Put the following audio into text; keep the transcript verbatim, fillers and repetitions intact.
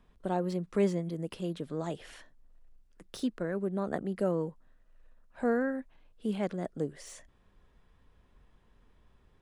but I was imprisoned in the cage of life. The keeper would not let me go. Her he had let loose.